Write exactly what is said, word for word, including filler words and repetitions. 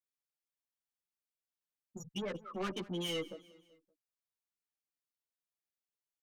Сбер, хватит меня это.